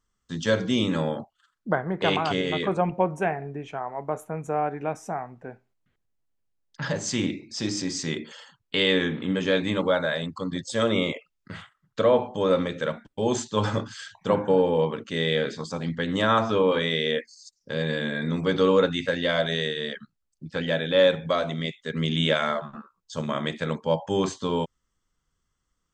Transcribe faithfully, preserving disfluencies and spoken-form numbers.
il giardino Beh, mica e male, una che... cosa un po' zen, diciamo, abbastanza rilassante. Eh, sì, sì, sì, sì. E il mio giardino, guarda, è in condizioni troppo da mettere a posto, troppo perché sono stato impegnato e eh, non vedo l'ora di tagliare, di tagliare l'erba, di mettermi lì a, insomma, a metterla un po' a posto.